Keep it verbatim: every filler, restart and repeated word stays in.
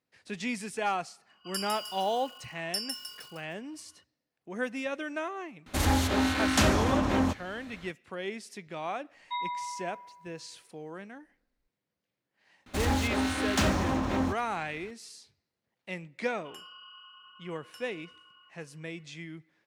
So Jesus asked, were not all ten cleansed? Where are the other nine? Has no one returned to give praise to God except this foreigner? Then Jesus said to him, rise and go. Your faith has made you